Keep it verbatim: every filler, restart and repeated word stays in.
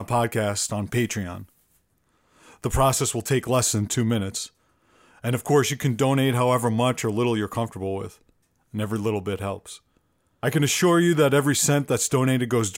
a podcast on Patreon. The process will take less than two minutes. And of course, you can donate however much or little you're comfortable with. And every little bit helps. I can assure you that every cent that's donated goes